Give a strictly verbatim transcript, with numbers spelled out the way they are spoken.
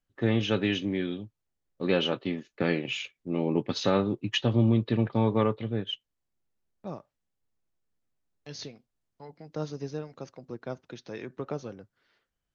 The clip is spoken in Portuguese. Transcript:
cães já desde miúdo. Aliás, já tive cães no, no passado e gostava muito de ter um cão agora outra vez. Ah, é assim, como como estás a dizer, é um bocado complicado porque isto é, eu por acaso, olha.